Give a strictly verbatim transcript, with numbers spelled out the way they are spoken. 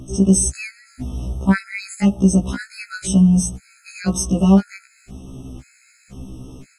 So the primary effect is upon the emotions, helps develop